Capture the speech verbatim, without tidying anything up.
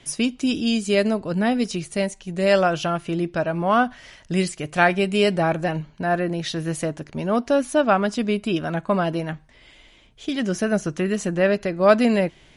Sviti iz jednog od najvećih scenskih dela Jean-Philippe Rameau'a, lirske tragedije Dardan. Narednih šezdesetak minuta sa vama će biti Ivana Komadina. hiljadu sedamsto trideset devete. godine